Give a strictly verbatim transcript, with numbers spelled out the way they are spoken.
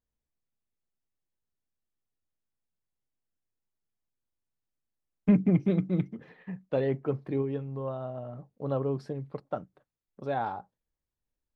Estaría contribuyendo a una producción importante. O sea,